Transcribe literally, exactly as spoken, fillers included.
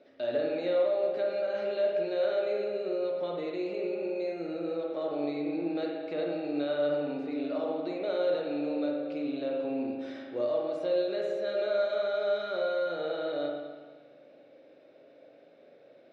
ألم يروا كم أهلكنا من قبلهم من قرن مكناهم في الأرض ما لم نمكن لكم وأرسلنا السماء